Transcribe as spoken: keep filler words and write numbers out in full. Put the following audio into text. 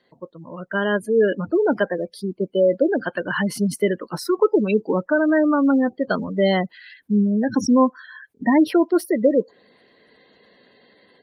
こともわからず、まあ、どんな方が聞いてて、どんな方が配信してるとか、そういうこともよくわからないままやってたので、うん、なんかその代表として出る